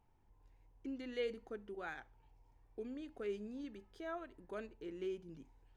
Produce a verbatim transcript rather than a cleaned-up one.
inde leydi Côte d'Ivoire ummi koye ñiiɓe kewɗe gonɗe e leydi ndi